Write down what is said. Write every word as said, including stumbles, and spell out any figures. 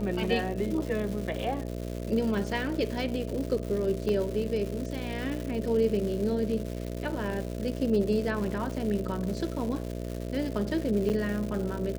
Mình đi... đi chơi vui vẻ. Nhưng mà sáng chị thấy đi cũng cực rồi, chiều đi về cũng xa á, hay thôi đi về nghỉ ngơi đi. Chắc là đi khi mình đi ra ngoài đó xem mình còn có sức không á. Nếu còn sức thì mình đi lao, còn mà mệt